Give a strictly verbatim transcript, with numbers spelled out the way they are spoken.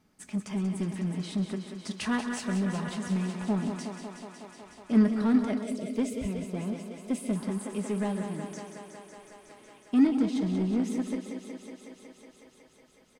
It contains information that detracts from the writer's main point. In the context of this paragraph, the sentence is irrelevant. In addition, the use of the